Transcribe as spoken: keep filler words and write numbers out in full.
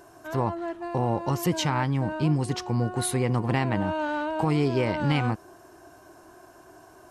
o osjećanju i muzičkom ukusu jednog vremena koje je nema